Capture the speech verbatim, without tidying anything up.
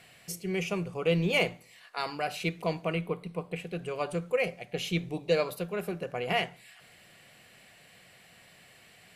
Estimation ধরে নিয়ে আমরা শিপ কোম্পানির কর্তৃপক্ষের সাথে যোগাযোগ করে একটা শিপ বুক দেওয়ার ব্যবস্থা করে ফেলতে পারি। হ্যাঁ,